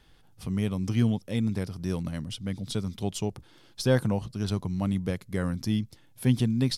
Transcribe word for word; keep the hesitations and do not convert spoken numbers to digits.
van meer dan driehonderdeenendertig deelnemers. Daar ben ik ontzettend trots op. Sterker nog, er is ook een money back guarantee. Vind je niks